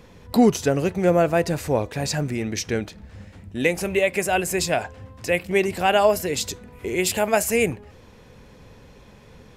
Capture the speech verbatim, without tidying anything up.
Gut, dann rücken wir mal weiter vor. Gleich haben wir ihn bestimmt. Links um die Ecke ist alles sicher. Deckt mir die gerade Aussicht. Ich kann was sehen.